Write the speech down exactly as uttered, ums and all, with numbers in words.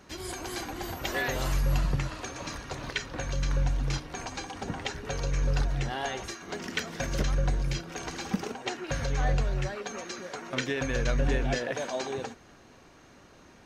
There you go. Nice. I'm getting it, I'm getting it.